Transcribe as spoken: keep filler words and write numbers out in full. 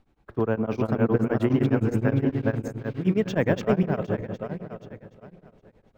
które narzucają beznadziejnie beznadziejnie i mnie czekać, i mnie czekać, tak?